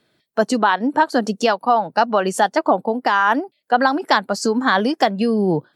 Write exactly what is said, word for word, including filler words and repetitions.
ปัจจุบันภาคส่วนที่เกี่ยวข้องกับบริษัทเจ้าของโครงการกำลังมีการประชุมหารือกันอยู่